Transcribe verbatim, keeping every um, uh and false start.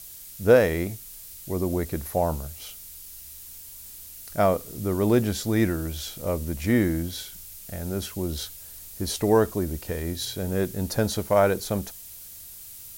They were the wicked farmers. Now, the religious leaders of the Jews, and this was historically the case, and it intensified at some time,